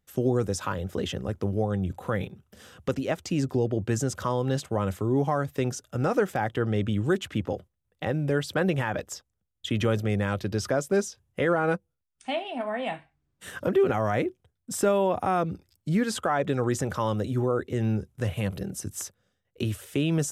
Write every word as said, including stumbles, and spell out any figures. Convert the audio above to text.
for this high inflation, like the war in Ukraine. But the F T's global business columnist, Rana Foroohar, thinks another factor may be rich people and their spending habits. She joins me now to discuss this. Hey, Rana. Hey, how are you? I'm doing all right. So um, you described in a recent column that you were in the Hamptons. It's a famous